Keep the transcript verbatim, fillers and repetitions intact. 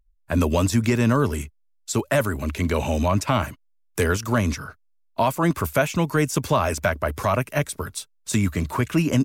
and the ones who get in early so everyone can go home on time. There's Grainger, offering professional-grade supplies backed by product experts so you can quickly and